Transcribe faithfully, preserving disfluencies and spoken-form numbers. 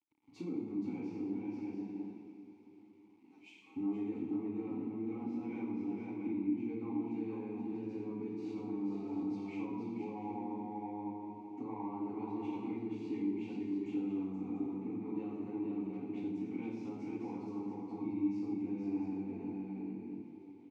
Co mają tam zaraz, zaraz, zaraz? Mamy do Saremu, Saremu i już wiadomo, gdzie ma być z przodu, bo to najważniejsze aktywności przed, przed tym podjazdem, przed Cypresa, Cypozo i są te